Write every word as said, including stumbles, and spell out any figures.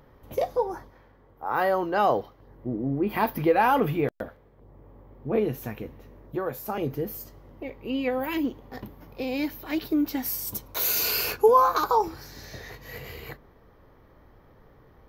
Till? I don't know. We have to get out of here. Wait a second. You're a scientist? You're, you're right. If I can just... Whoa!